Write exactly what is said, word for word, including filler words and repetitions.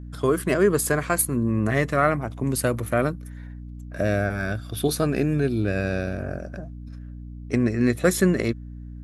خوفني قوي، بس انا حاسس ان نهاية العالم هتكون بسببه فعلا. آه خصوصا ان ال آه، ان ان تحس ان